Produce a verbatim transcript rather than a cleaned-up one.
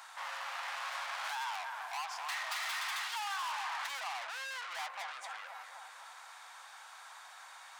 Wow, awesome. Yeah! P R, woo! Yeah, I'll probably use for you.